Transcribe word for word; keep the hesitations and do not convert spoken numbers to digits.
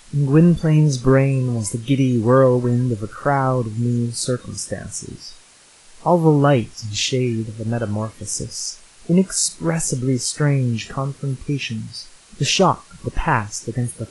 In Gwynplaine's brain was the giddy whirlwind of a crowd of new circumstances, all the light and shade of a metamorphosis, inexpressibly strange confrontations, the shock of the past against the